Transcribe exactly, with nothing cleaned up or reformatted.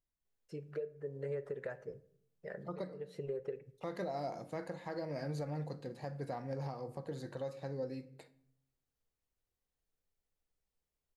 نفسي بجد ان هي ترجع تاني، يعني بجد فاكر نفسي ان هي ترجع. فاكر فاكر حاجة من أيام زمان كنت بتحب تعملها، أو فاكر ذكريات حلوة ليك؟